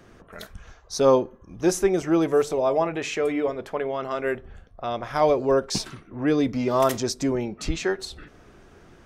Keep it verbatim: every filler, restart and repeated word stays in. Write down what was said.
printer. So this thing is really versatile. I wanted to show you on the twenty-one hundred um, how it works really beyond just doing t-shirts.